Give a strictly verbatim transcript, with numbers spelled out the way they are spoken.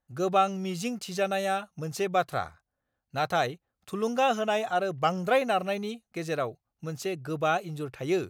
गोबां मिजिं थिजानाया मोनसे बाथ्रा, नाथाय थुलुंगा होनाय आरो बांद्राय नारनायनि गेजेराव मोनसे गोबा इन्जुर थायो।